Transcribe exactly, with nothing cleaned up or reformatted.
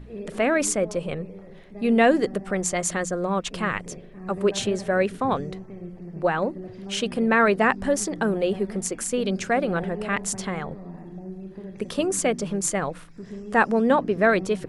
The fairy said to him, "You know that the princess has a large cat, of which she is very fond. Well, she can marry that person only who can succeed in treading on her cat's tail." The king said to himself, "That will not be very difficult.